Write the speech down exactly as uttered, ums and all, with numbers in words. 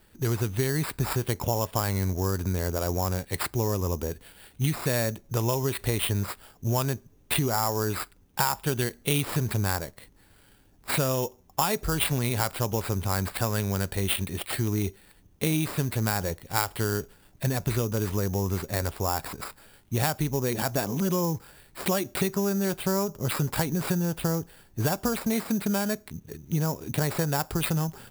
There was a very specific qualifying word in there that I want to explore a little bit. You said the low-risk patients one to two hours after they're asymptomatic. So I personally have trouble sometimes telling when a patient is truly asymptomatic after an episode that is labeled as anaphylaxis. You have people that have that little slight tickle in their throat or some tightness in their throat. Is that person asymptomatic? You know, can I send that person home?